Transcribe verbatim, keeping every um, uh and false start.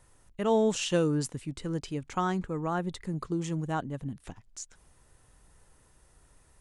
It all shows the futility of trying to arrive at a conclusion without definite facts.